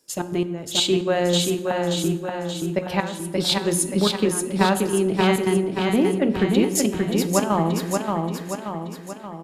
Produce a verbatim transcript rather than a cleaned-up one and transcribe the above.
something that she was, she was, she was the cast, that she was working, casting, and, and, and even producing as well, as well, as well, as well.